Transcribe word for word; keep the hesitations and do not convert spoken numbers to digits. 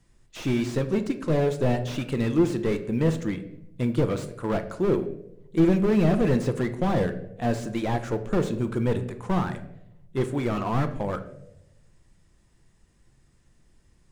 She simply declares that she can elucidate the mystery and give us the correct clue, even bring evidence if required as to the actual person who committed the crime, if we on our part